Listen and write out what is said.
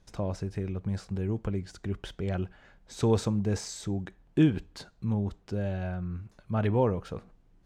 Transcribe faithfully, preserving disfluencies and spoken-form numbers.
ta sig till åtminstone Europa Leagues gruppspel så som det såg ut mot eh, Maribor också.